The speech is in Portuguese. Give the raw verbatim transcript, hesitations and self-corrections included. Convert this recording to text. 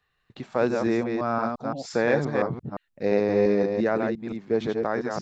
que fazer uma conserva é, de alimentos vegetais